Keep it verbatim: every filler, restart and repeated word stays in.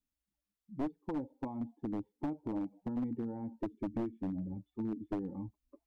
This corresponds to the step-like Fermi-Dirac distribution at absolute zero.